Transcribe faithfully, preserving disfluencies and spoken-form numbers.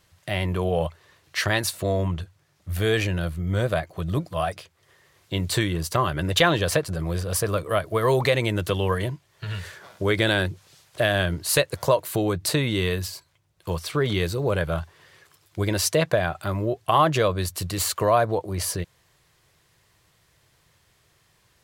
and or transformed version of Mirvac would look like in two years' time. And the challenge I set to them was, I said, look, right, we're all getting in the DeLorean. Mm-hmm. We're going to um, set the clock forward two years or three years or whatever. We're going to step out, and w- our job is to describe what we see.